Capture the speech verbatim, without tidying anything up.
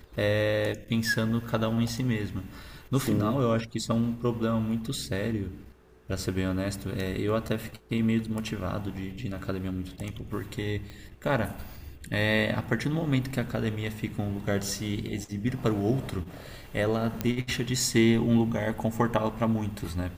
é, pensando cada um em si mesmo. No final, Sim. eu acho que isso é um problema muito sério, pra ser bem honesto. É, eu até fiquei meio desmotivado de, de ir na academia há muito tempo, porque, cara, é, a partir do momento que a academia fica um lugar de se exibir para o outro, ela deixa de ser um lugar confortável para muitos, né?